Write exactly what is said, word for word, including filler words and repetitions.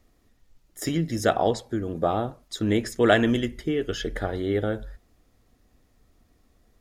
Ziel dieser Ausbildung war zunächst wohl eine militärische Karriere.